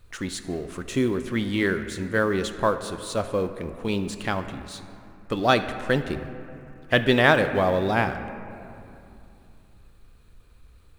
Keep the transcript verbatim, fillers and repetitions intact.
tree school for two or three years in various parts of Suffolk and Queens counties, but liked printing, had been at it while a lad.